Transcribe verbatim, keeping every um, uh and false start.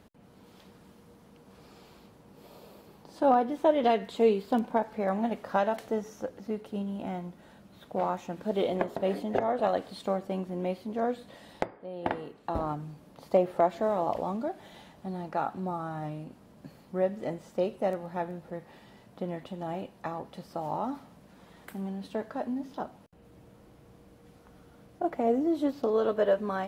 So I decided I'd show you some prep here. I'm going to cut up this zucchini and squash and put it in this mason jars. I like to store things in mason jars. They um, stay fresher a lot longer. And I got my ribs and steak that we're having for dinner tonight out to thaw. I'm going to start cutting this up. Okay, this is just a little bit of my